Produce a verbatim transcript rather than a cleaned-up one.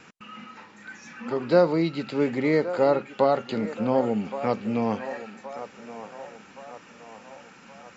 когда выйдет в игре car parking новом одно